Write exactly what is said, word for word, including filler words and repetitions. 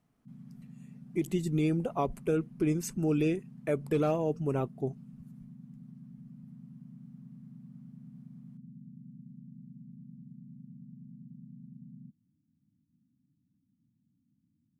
It is named after Prince Moulay Abdallah of Monaco.